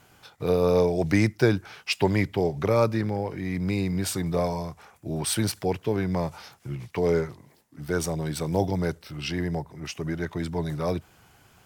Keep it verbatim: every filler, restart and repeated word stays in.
obitelj, što mi to gradimo i mi mislim da u svim sportovima, to je vezano i za nogomet, živimo, što bi rekao izbornik Dalić,